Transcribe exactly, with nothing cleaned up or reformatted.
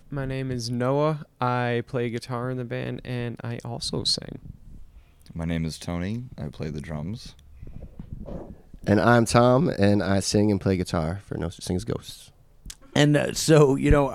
My name is Noah. I play guitar in the band, and I also sing. My name is Tony. I play the drums. And I'm Tom, and I sing and play guitar for No Such Thing as Ghosts. And uh, so, you know,